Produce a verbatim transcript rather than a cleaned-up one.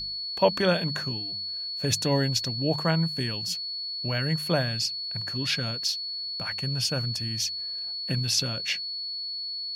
popular and cool for historians to walk around in fields wearing flares and cool shirts back in the seventies in the search